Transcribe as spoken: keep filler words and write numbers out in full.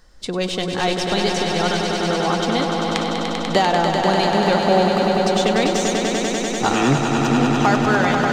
situation. I explained it to Fiona when we were watching it, that uh, when they do their whole competition race, um, Harper and